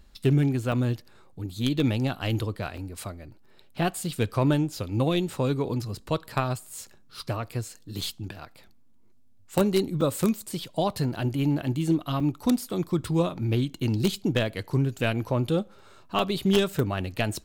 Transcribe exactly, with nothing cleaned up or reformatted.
Stimmen gesammelt und jede Menge Eindrücke eingefangen. Herzlich willkommen zur neuen Folge unseres Podcasts Starkes Lichtenberg. Von den über fünfzig Orten, an denen an diesem Abend Kunst und Kultur Made in Lichtenberg erkundet werden konnte, habe ich mir für meine ganz